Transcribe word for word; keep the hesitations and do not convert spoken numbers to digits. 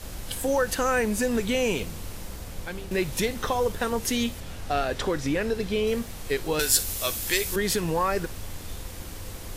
four times in the game. I mean, they did call a penalty uh, towards the end of the game. It was a big reason why the